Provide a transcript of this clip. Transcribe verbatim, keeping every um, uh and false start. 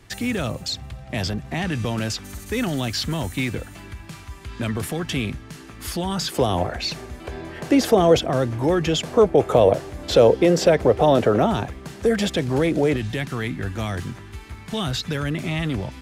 mosquitoes. As an added bonus, they don't like smoke either. Number fourteen. Floss flowers. These flowers are a gorgeous purple color, so insect repellent or not, they're just a great way to decorate your garden. Plus, they're an annual,